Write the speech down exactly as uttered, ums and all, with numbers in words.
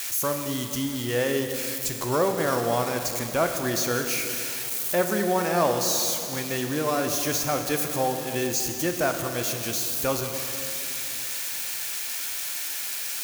from the D E A to grow marijuana, to conduct research. Everyone else, when they realize just how difficult it is to get that permission, just doesn't